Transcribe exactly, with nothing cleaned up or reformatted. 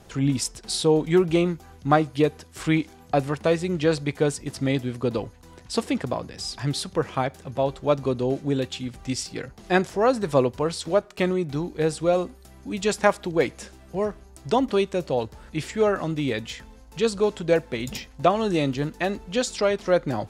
released. So your game might get free advertising just because it's made with Godot. So think about this. I'm super hyped about what Godot will achieve this year. And for us developers, what can we do as well? We just have to wait. Or don't wait at all. If you are on the edge, just go to their page, download the engine and just try it right now.